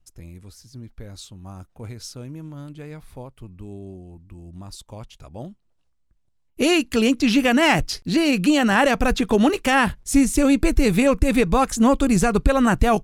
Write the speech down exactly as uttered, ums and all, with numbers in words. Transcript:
tem aí, vocês me peçam uma correção e me mandem aí a foto do, do mascote, tá bom? Ei, cliente Giganet! Giguinha na área para te comunicar. Se seu I P T V ou T V Box não autorizado pela Anatel